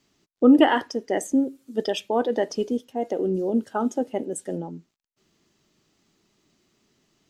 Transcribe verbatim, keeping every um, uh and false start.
Ungeachtet dessen wird der Sport in der Tätigkeit der Union kaum zur Kenntnis genommen.